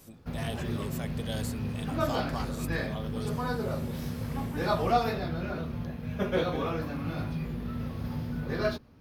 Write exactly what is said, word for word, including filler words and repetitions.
naturally affected us and, and our thought process through a lot of those. 내가 뭐라 그랬냐면은 내가 뭐라 그랬냐면은 내가